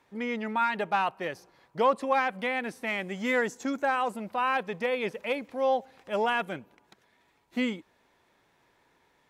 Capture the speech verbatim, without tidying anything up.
me in your mind about this. Go to Afghanistan. The year is two thousand five. The day is April eleventh. He